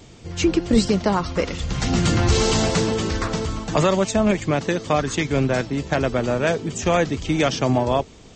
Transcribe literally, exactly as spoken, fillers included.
Çünki prezidentə haqq verir. Azərbaycan hökuməti xaricə göndərdiyi tələbələrə üç aydır ki, yaşamağa